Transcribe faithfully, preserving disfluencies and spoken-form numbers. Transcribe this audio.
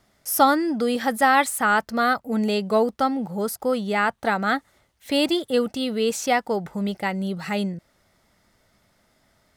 सन् दुई हजार सातमा उनले गौतम घोषको यात्रामा फेरि एउटी वेश्याको भूमिका निभाइन्।